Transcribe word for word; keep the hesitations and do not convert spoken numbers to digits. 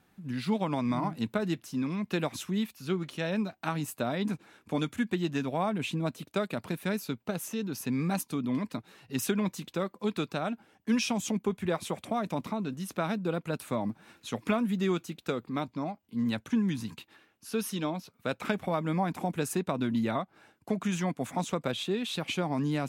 du jour au lendemain, mmh. et pas des petits noms, Taylor Swift, The Weeknd, Harry Styles. Pour ne plus payer des droits, le chinois TikTok a préféré se passer de ces mastodontes. Et selon TikTok, au total, une chanson populaire sur trois est en train de disparaître de la plateforme. Sur plein de vidéos TikTok, maintenant, il n'y a plus de musique. Ce silence va très probablement être remplacé par de l'I A. Conclusion pour François Paché, chercheur en I A